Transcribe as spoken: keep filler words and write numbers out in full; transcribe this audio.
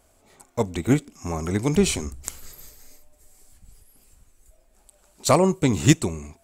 of the Great Mandalay Foundation. Calon penghitung